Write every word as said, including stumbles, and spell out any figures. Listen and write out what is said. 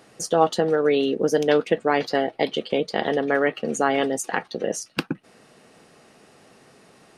His daughter Marie was a noted writer, educator, and American Zionist activist.